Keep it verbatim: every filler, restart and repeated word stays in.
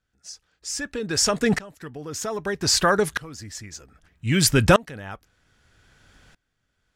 Sip into something comfortable to celebrate the start of cozy season. Use the Dunkin' app